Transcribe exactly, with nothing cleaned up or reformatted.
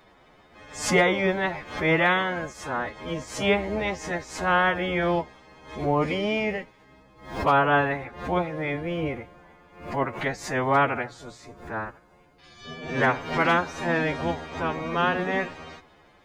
si hay una esperanza y si es necesario morir para después vivir, porque se va a resucitar. La frase de Gustav Mahler